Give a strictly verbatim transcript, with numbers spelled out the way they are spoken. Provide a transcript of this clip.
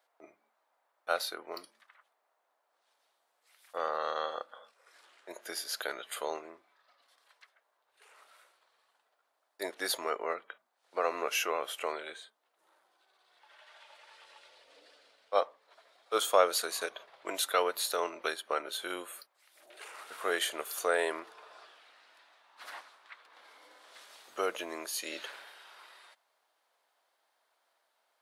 passive one. Uh, I think this is kind of trolling. I think this might work, but I'm not sure how strong it is. But those five, as I said: Windscar, Whetstone, Blazebinder's Hoof, the Creation of Flame, Burgeoning Seed.